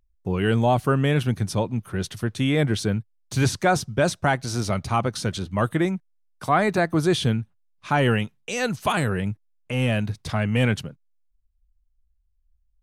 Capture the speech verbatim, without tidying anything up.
lawyer and law firm management consultant Christopher T. Anderson, to discuss best practices on topics such as marketing, client acquisition, hiring and firing, and time management.